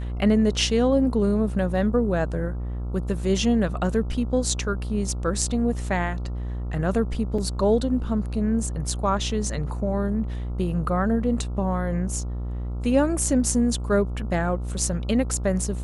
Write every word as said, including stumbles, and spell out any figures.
and in the chill and gloom of November weather, with the vision of other people's turkeys bursting with fat, and other people's golden pumpkins and squashes and corn being garnered into barns, the young Simpsons groped about for some inexpensive